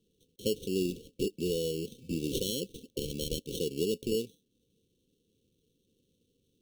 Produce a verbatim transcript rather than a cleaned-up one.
Hopefully it will be resolved, and I might have to set it up here.